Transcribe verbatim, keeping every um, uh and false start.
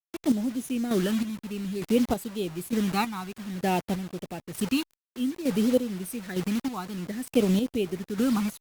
මුහුදු සීමා උල්ලංඝනය කිරීම හේතුවෙන් පසුගිය විසිවෙනිදා නාවික හමුදා අත්අඩංගුවට පත්ව සිටි ඉන්දිය දිහිවරින් විසිහය දෙනෙකු අද නිදහස් කෙරුණේ පේදුරුතුඩුව මහේස්ත්‍රාත්